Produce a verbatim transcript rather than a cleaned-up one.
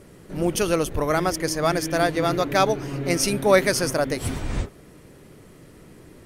Muchos de los programas que se van a estar llevando a cabo en cinco ejes estratégicos.